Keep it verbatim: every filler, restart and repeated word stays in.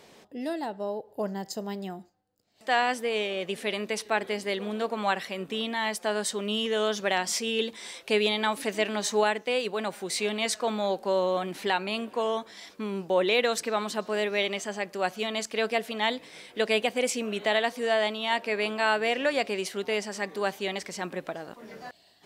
Lola Bou o Nacho Mañó. De diferentes partes del mundo como Argentina, Estados Unidos, Brasil, que vienen a ofrecernos su arte y bueno, fusiones como con flamenco, boleros que vamos a poder ver en esas actuaciones. Creo que al final lo que hay que hacer es invitar a la ciudadanía a que venga a verlo y a que disfrute de esas actuaciones que se han preparado.